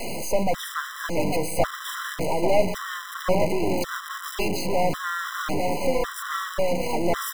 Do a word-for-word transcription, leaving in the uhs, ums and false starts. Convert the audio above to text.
so much and just I love each love and I love